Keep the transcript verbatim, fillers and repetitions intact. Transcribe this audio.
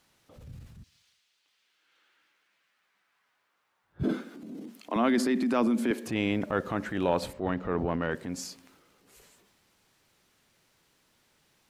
On August eighth, two thousand fifteen, our country lost four incredible Americans.